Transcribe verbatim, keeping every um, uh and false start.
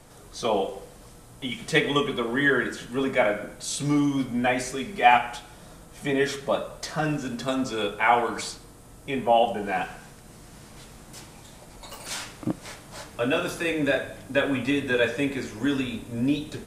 So you can take a look at the rear. It's really got a smooth, nicely gapped finish, but tons and tons of hours involved in that. Another thing that, that we did that I think is really neat to